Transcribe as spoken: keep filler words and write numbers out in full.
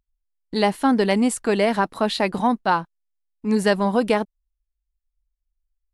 La fin de l'année scolaire approche à grands pas. Nous avons regardé